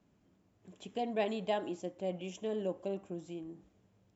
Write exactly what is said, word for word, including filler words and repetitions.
Chicken Briyani Dum is a traditional local cuisine